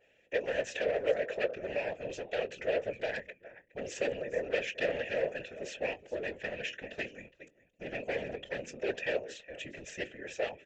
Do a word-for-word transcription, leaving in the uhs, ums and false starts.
At last, however, I collected them all and was about to drive them back, when suddenly they rushed down the hill into the swamp, where they vanished completely, leaving only the points of their tails, which you can see for yourself.